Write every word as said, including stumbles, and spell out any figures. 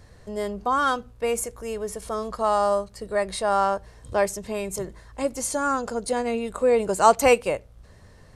And then Bump basically was a phone call to Greg Shaw. Larson Payne said, I have this song called Johnny, Are You Queer? And he goes, I'll take it.